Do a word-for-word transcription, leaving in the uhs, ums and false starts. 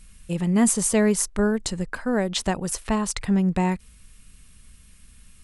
gave a necessary spur to the courage that was fast coming back.